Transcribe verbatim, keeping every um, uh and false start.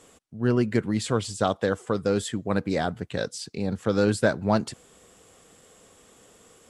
really good resources out there for those who want to be advocates and for those that want to